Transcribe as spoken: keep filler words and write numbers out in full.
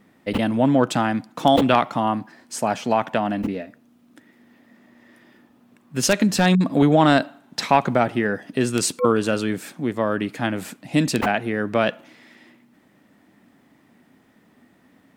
Again, one more time, calm.com slash LockedOnNBA. The second team we want to talk about here is the Spurs, as we've we've already kind of hinted at here, but